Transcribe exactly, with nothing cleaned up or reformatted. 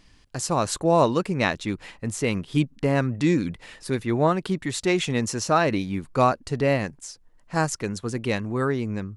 I saw a squaw looking at you and saying, "Heap damn dude." So if you want to keep your station in society, you've got to dance. Haskins was again worrying them.